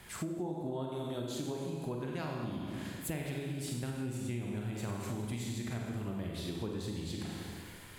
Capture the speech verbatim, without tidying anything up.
出过国，你有没有吃过异国的料理？在这个疫情当中的期间，有没有很想出国去试试看不同的美食，或者是你是